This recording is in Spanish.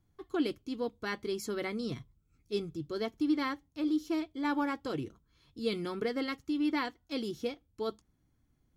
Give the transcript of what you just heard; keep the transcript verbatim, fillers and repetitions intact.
colectivo Patria y Soberanía. En tipo de actividad, elige laboratorio y en nombre de la actividad, elige podcast.